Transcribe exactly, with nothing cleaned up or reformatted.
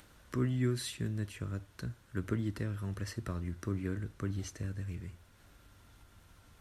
Polyocyanurate, le polyéther est remplacé par du polyol, polyester dérivé.